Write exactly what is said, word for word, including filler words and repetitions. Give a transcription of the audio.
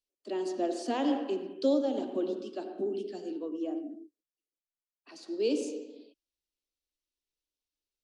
transversal en todas las políticas públicas del gobierno. A su vez,